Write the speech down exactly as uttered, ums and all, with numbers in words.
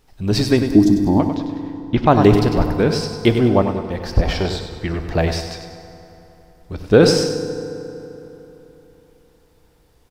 And this is the important part. If I left it like this, every one of the backslashes would be replaced with this.